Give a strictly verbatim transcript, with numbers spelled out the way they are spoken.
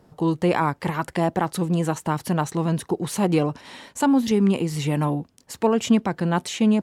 fakulty a krátké pracovní zastávce na Slovensku usadil. Samozřejmě i s ženou. Společně pak nadšeně